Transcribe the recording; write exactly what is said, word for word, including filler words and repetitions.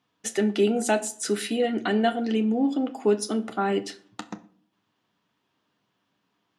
ist im Gegensatz zu vielen anderen Lemuren kurz und breit.